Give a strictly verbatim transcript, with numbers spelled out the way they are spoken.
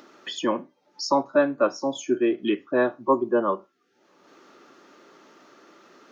s'entraînent à censurer les frères Bogdanov.